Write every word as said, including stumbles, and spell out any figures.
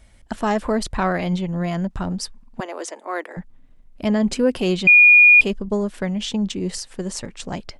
A five horsepower engine ran the pumps when it was in order, and on two occasions capable of furnishing juice for the Searchlight.